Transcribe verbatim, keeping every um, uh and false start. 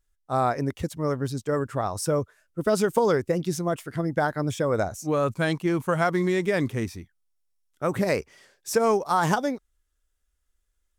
uh, in the Kitzmiller versus Dover trial. So, Professor Fuller, thank you so much for coming back on the show with us. Well, thank you for having me again, Casey. Okay, so uh, having